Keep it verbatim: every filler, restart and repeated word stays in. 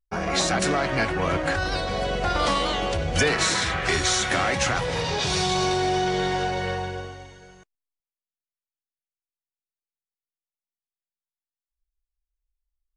Satellite network. This is Sky Travel.